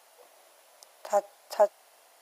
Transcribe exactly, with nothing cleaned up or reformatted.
자, 자,